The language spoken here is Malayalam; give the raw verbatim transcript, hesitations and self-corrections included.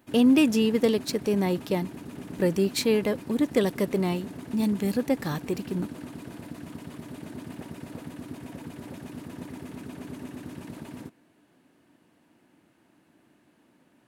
എന്റെ ജീവിത ലക്ഷ്യത്തെ നയിക്കാൻ പ്രതീക്ഷയുടെ ഒരു തിളക്കത്തിനായി ഞാൻ വെറുതെ കാത്തിരിക്കുന്നു.